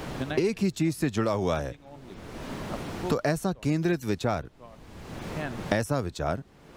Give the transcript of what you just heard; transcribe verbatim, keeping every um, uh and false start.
एक ही चीज से जुड़ा हुआ है। तो ऐसा केंद्रित विचार, ऐसा विचार